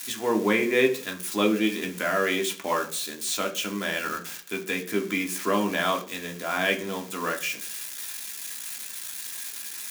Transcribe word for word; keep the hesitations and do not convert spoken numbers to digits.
These were weighted and floated in various parts in such a manner that they could be thrown out in a diagonal direction.